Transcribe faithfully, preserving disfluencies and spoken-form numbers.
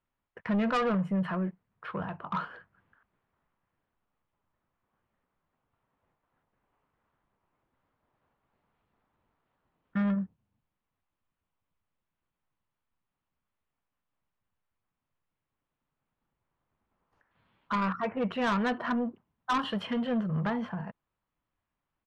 肯定高中心才会出来吧。嗯啊，还可以这样，那他们当时签证怎么办下来？